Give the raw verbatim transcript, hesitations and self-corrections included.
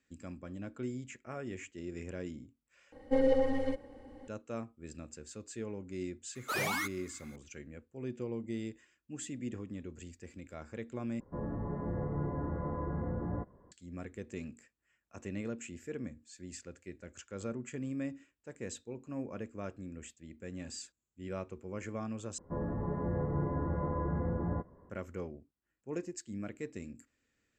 kampaně na klíč a ještě ji vyhrají. Data, vyznat se v sociologii, psychologii, samozřejmě politologii, musí být hodně dobří v technikách reklamy, marketing. A ty nejlepší firmy s výsledky takřka zaručenými také spolknou adekvátní množství peněz. Bývá to považováno za pravdou. Politický marketing